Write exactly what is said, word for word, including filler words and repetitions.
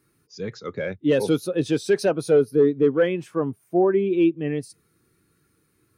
Six? Okay. Yeah, cool. So it's it's just six episodes. They they range from forty-eight minutes